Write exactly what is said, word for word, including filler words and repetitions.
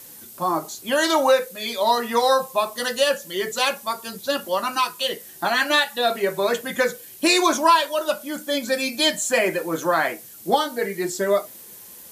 Punks, you're either with me or you're fucking against me. It's that fucking simple, and I'm not kidding. And I'm not W. Bush, because he was right. One of the few things that he did say that was right. One that he did say, well,